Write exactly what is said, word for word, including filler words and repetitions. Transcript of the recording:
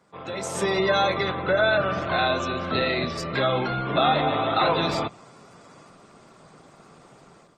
They say I get better as the days go by. I just